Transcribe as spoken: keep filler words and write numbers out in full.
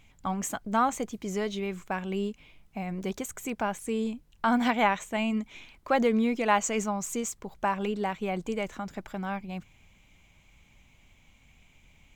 Donc, dans cet épisode, je vais vous parler euh, de qu'est-ce qui s'est passé en arrière-scène. Quoi de mieux que la saison six pour parler de la réalité d'être entrepreneur et